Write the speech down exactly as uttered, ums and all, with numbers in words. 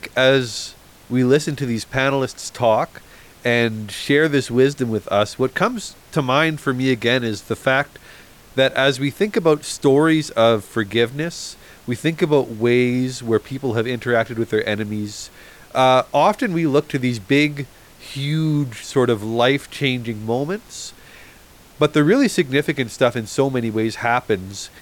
as we listen to these panelists talk and share this wisdom with us, what comes to mind for me again is the fact that as we think about stories of forgiveness, we think about ways where people have interacted with their enemies. Uh, often we look to these big, huge, sort of life-changing moments. But the really significant stuff in so many ways happens